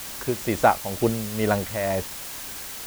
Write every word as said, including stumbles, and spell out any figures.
คือศีรษะของคุณมีรังแค